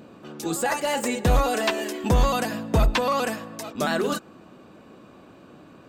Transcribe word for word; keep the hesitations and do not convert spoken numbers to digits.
Usaka zidore, mbora, wakora, maruti